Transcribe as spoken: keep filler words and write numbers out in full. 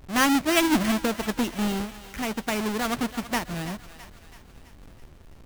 นั่นก็ยังเห็นทำตัวปกติดีใครจะไปรู้เราว่าเขาคิดแบบนั้น